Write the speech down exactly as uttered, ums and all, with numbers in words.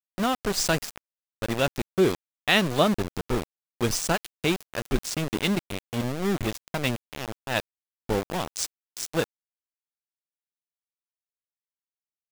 Not precisely, but he left his booth, and London to boot, with such haste as would seem to indicate he knew his cunning hand had, for once, slipped.